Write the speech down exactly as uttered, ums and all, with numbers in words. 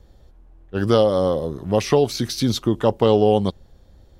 Когда вошел в Сикстинскую капеллу, он